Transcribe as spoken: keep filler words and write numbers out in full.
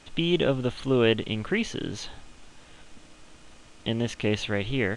speed of the fluid increases, in this case right here,